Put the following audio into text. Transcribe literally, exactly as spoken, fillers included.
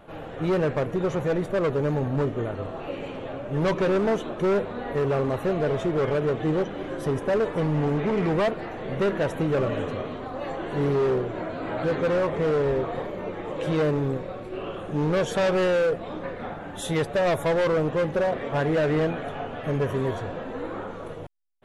Y en el Partido Socialista lo tenemos muy claro. No queremos que el almacén de residuos radioactivos se instale en ningún lugar de Castilla-La Mancha. Y yo creo que quien no sabe si está a favor o en contra haría bien en definirse.